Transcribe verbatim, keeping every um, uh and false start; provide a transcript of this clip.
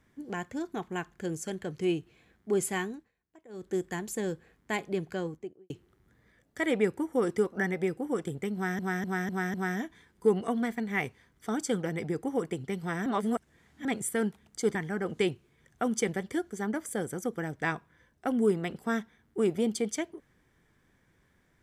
Bá Thước, Ngọc Lặc, Thường Xuân, Cẩm Thủy. Buổi sáng bắt đầu từ tám giờ tại điểm cầu Tỉnh ủy. Các đại biểu Quốc hội thuộc Đoàn đại biểu Quốc hội tỉnh Thanh Hóa, Hóa, Hóa, Hóa, Hóa gồm ông Mai Văn Hải, Phó trưởng Đoàn đại biểu Quốc hội tỉnh Thanh Hóa, ông Mạnh Sơn, Chủ Đoàn Lao động tỉnh, ông Trần Văn Thức, Giám đốc Sở Giáo dục và Đào tạo, ông Bùi Mạnh Khoa, Ủy viên chuyên trách